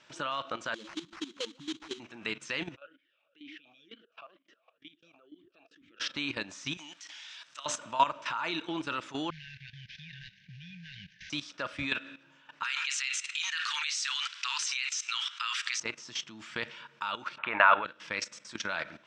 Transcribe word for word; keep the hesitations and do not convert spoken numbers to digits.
Rat seinem fünfzehnten Dezember bescheuert hat, wie die Noten zu verstehen sind. Das war Teil unserer Vorschläge. Sich dafür eingesetzt in der Kommission, das jetzt noch auf Gesetzesstufe auch genauer festzuschreiben.